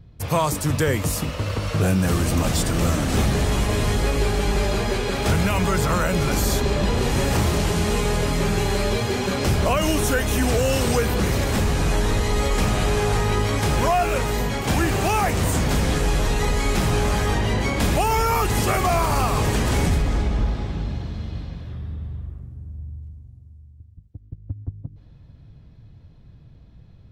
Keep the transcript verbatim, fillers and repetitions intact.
Past two days. Then there is much to learn. The numbers are endless. I will take you all with me. Brothers, we fight! Hiroshima!